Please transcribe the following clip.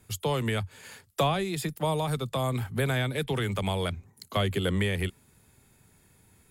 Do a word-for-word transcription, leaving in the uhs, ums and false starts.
toimia. Tai sitten vaan lahjoitetaan Venäjän eturintamalle kaikille miehille.